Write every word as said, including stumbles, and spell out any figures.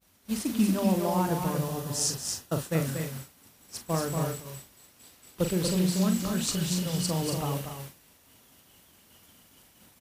You think you know a lot about all this affair, Spargo, but there's only one person who knows all about it.